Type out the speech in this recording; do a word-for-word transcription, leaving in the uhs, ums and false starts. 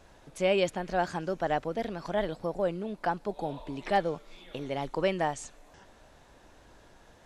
T E A y están trabajando para poder mejorar el juego en un campo complicado, el de Alcobendas.